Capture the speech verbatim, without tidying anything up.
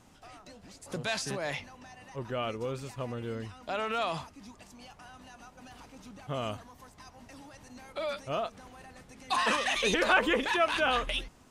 It's the best Shit. way. Oh god, what is this Hummer doing? I don't know. Huh. Uh. Uh. He fucking jumped out!